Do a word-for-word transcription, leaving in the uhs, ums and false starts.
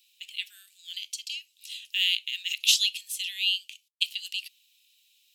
would ever want it to do. I am actually considering if it would be